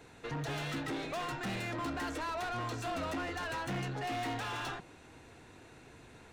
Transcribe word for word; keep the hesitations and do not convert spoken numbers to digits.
Con mi monda sabor, solo baila la gente.